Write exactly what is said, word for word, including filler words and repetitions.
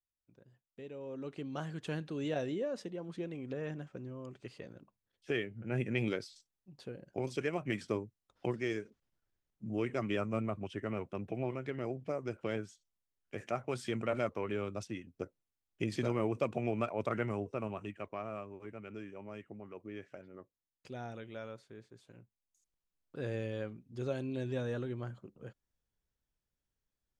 ¿Entendés? Pero lo que más escuchas en tu día a día sería música en inglés, en español, ¿qué género? Sí, en, en inglés. Sí. O sería más mixto, porque voy cambiando en las músicas que me gustan. Pongo una que me gusta, después estás pues siempre aleatorio en la siguiente. Y si no me Claro, gusta, pongo una, otra que me gusta nomás y capaz voy cambiando de idioma y como loco y de género. claro, claro, sí, sí, sí. Eh, yo también en el día a día lo que más escu-